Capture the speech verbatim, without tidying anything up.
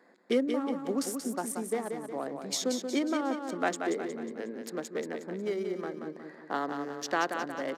immer wussten, was sie werden wollen, die schon immer, zum Beispiel in, in, zum Beispiel in der Familie jemanden, ähm, Staatsanwältin,